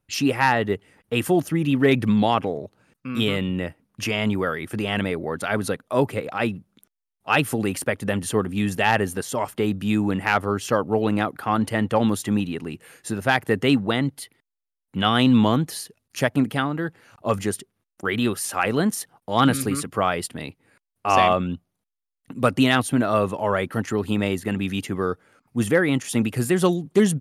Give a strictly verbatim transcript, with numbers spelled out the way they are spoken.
she had a full three D rigged model mm-hmm. in January for the Anime Awards. I was like, okay, I I fully expected them to sort of use that as the soft debut and have her start rolling out content almost immediately. So the fact that they went nine months, checking the calendar, of just radio silence, honestly mm-hmm. surprised me. Same. Um, but the announcement of, all right, Crunchyroll Hime is going to be VTuber was very interesting because there's a there's